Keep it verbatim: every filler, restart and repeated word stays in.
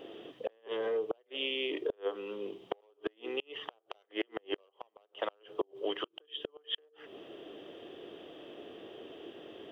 ولی بازه‌ای نیست و بقیه معیارها باید کنارش به وجود داشته باشه.